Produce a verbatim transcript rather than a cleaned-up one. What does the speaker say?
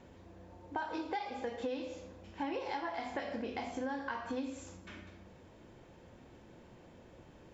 But if that is the case, can we ever expect to be excellent artists?